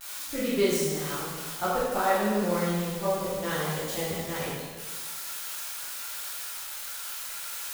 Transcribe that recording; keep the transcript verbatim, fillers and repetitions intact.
Pretty busy now. Up at five in the morning and home at nine, at ten at night.